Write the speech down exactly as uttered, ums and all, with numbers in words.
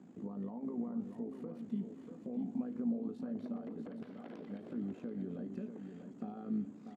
One longer one for fifty, or make them all the same size. That's what you show you later. Um,